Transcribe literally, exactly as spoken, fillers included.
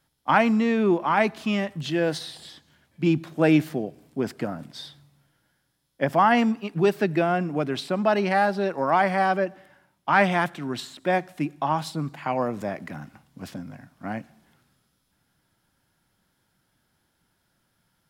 I knew I can't just be playful with guns. If I'm with a gun, whether somebody has it or I have it, I have to respect the awesome power of that gun within there, right?